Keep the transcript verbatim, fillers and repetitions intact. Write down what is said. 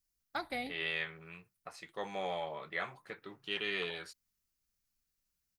Ok. Em, así como, digamos que tú quieres